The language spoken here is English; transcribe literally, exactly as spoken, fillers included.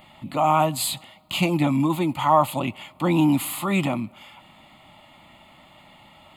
God's kingdom moving powerfully, bringing freedom.